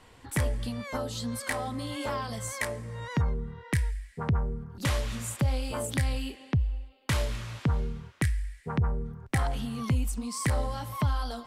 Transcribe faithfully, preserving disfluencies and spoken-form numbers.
Taking potions, call me Alice. Yeah, he stays late, but he leads me so I follow.